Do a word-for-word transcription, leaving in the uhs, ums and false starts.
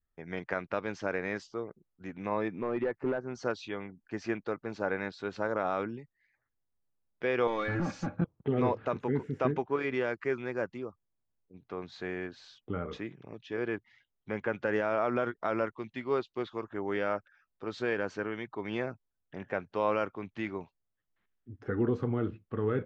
Eh, Me encanta pensar en esto. Di- No, no diría que la sensación que siento al pensar en esto es agradable, pero es, Claro, no, sí, tampoco, sí, sí, tampoco diría que es negativa. Entonces, claro. sí, no, chévere. Me encantaría hablar, hablar contigo después, Jorge. Voy a proceder a hacerme mi comida. Me encantó hablar contigo. Seguro, Samuel. Provecho.